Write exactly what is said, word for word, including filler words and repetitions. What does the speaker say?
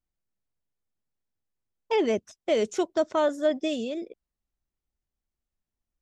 Evet, evet çok da fazla değil.